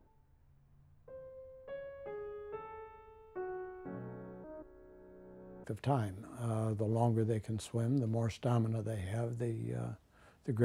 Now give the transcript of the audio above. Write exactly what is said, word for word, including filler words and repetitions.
Of time. Uh, the longer they can swim, the more stamina they have, the uh,